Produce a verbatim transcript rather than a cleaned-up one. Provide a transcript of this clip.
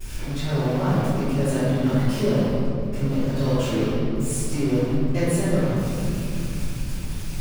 Eternal life because I do not kill, commit adultery, steal, et cetera.